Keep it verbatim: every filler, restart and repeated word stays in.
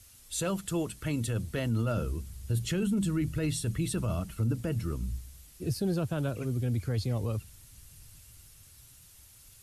Self-taught painter Ben Lowe has chosen to replace a piece of art from the bedroom. As soon as I found out we were going to be creating artwork